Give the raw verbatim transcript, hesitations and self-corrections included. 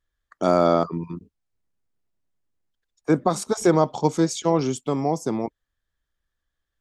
Euh, c'est parce que c'est ma profession, justement, c'est mon